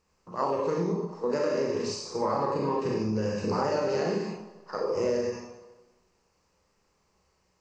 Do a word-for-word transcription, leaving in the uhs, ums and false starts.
أول قمة هو جبل إيفرست، هو أعلى قمة في في العالم يعني.